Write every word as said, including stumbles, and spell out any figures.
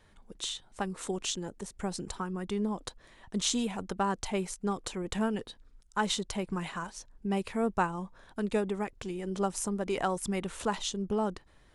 which, thank fortune, at this present time I do not, and she had the bad taste not to return it, I should take my hat, make her a bow, and go directly and love somebody else made of flesh and blood.